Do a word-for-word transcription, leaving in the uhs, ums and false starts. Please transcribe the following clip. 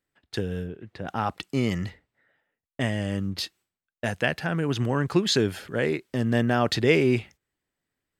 to to opt in. And at that time, it was more inclusive, right? And then now today,